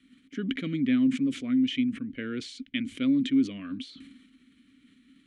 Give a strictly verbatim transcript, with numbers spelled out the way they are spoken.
tripped coming down from the flying machine from Paris, and fell into his arms.